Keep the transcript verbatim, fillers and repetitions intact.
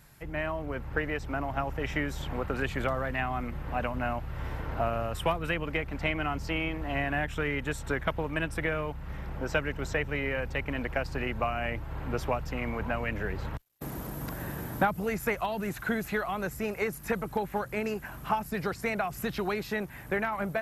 Male with previous mental health issues. What those issues are right now, I'm, I don't know. Uh, SWAT was able to get containment on scene, and actually just a couple of minutes ago, the subject was safely uh, taken into custody by the SWAT team with no injuries. Now, police say all these crews here on the scene is typical for any hostage or standoff situation. They're now embedded